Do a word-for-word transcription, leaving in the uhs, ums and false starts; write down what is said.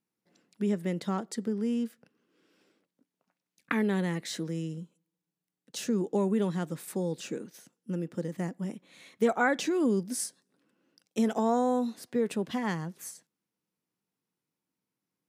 we have been taught to believe are not actually true, or we don't have the full truth. Let me put it that way. There are truths in all spiritual paths,